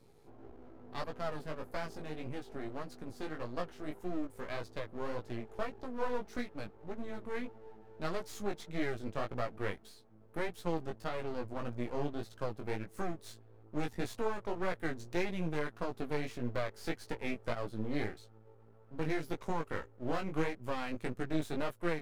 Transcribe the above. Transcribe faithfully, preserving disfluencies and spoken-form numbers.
Avocados have a fascinating history, once considered a luxury food for Aztec royalty. Quite the royal treatment, wouldn't you agree? Now let's switch gears and talk about grapes. Grapes hold the title of one of the oldest cultivated fruits, with historical records dating their cultivation back six to eight thousand years. But here's the corker. One grapevine can produce enough grapes